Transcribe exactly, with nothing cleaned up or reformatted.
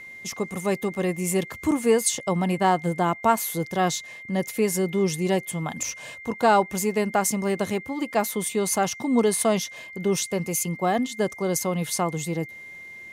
Isco aproveitou para dizer que, por vezes, a humanidade dá passos atrás na defesa dos direitos humanos. Por cá, o Presidente da Assembleia da República associou-se às comemorações dos setenta e cinco anos da Declaração Universal dos Direitos Humanos.